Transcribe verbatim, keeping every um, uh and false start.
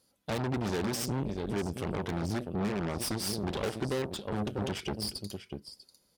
Einige dieser Listen wurden von organisierten Neonazis mit aufgebaut und unterstützt.